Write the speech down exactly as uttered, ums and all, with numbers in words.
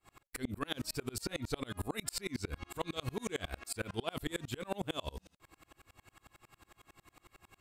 Congrats to the Saints on a great season from the Houdatts at Lafayette General Health.